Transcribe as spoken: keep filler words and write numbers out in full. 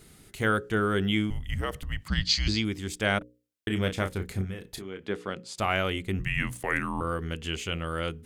character, and you, you have to be pretty choosy with your stats. Pretty much have to commit to a different style. You can be a fighter or a magician or a